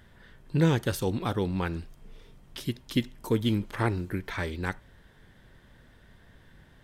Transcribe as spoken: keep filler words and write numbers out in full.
น่าจะสมอารมณ์มันคิดคิดก็ยิ่งพรั่นหรือไถนัก